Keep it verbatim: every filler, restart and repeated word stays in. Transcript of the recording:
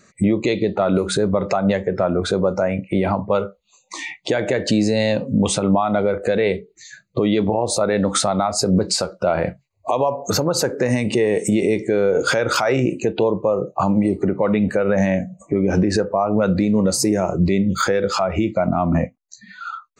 UK के ताल्लुक से, बरतानिया के ताल्लुक से बताएं कि यहाँ पर क्या क्या चीज़ें मुसलमान अगर करे तो ये बहुत सारे नुकसानात से बच सकता है। अब आप समझ सकते हैं कि ये एक खैर खाई के तौर पर हम ये रिकॉर्डिंग कर रहे हैं, क्योंकि हदीस पाक में दीन नसीहा, दीन खैर खाही का नाम है।